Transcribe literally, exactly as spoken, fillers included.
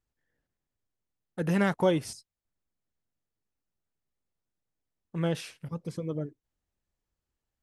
ادهنها كويس. ماشي، نحط سمنه بلدي.